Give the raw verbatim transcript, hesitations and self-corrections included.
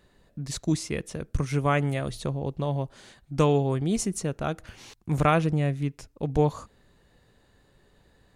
дискусія, це проживання ось цього одного довгого місяця, так, враження від обох